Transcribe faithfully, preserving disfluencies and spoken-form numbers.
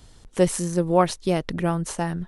"This is the worst yet," groaned Sam.